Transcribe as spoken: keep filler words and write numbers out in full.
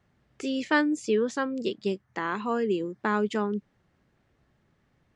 志勳小心翼翼打開了包裝